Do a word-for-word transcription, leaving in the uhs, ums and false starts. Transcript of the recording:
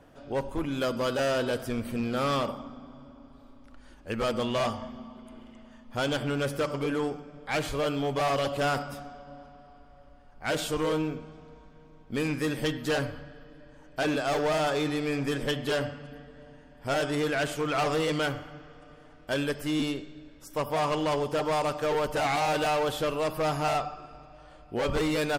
وكل ضلالة في النار. عباد الله، ها نحن نستقبل عشرا مباركات، عشر من ذي الحجة، الأوائل من ذي الحجة، هذه العشر العظيمة التي اصطفاها الله تبارك وتعالى وشرفها وبين